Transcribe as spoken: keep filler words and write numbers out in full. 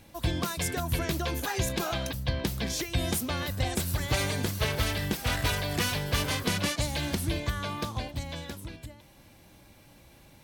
Mike's girlfriend on Facebook, 'cause she is my best friend. Every hour or every day.